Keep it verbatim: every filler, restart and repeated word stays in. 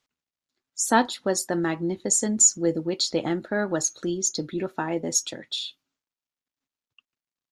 Such was the magnificence with which the emperor was pleased to beautify this church.